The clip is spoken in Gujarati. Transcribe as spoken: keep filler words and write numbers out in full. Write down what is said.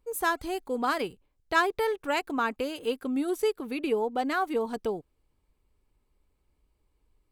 સાથે કુમારે ટાઇટલ ટ્રેક માટે એક મ્યુઝિક વિડિયો બનાવ્યો હતો.